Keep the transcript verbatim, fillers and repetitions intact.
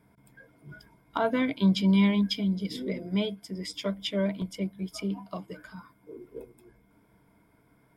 Other engineering changes were made to the structural integrity of the car.